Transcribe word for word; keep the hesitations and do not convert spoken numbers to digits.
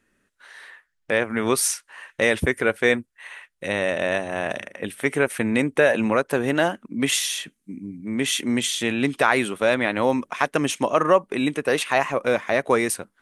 يا ابني بص، هي الفكرة فين؟ آه الفكرة في ان انت المرتب هنا مش مش مش اللي انت عايزه، فاهم؟ يعني هو حتى مش مقرب اللي انت تعيش حياة حياة كويسة.